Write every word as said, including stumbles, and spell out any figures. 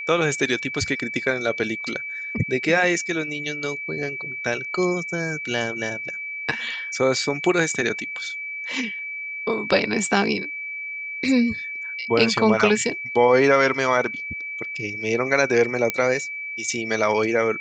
todos los estereotipos que critican en la película. De que, ay, es que los niños no juegan con tal cosa, bla, bla, bla. So, son puros estereotipos. Oh, bueno, está bien. Bueno, En Xiomara, conclusión, voy a ir a verme Barbie, porque me dieron ganas de verme la otra vez, y sí, me la voy a ir a ver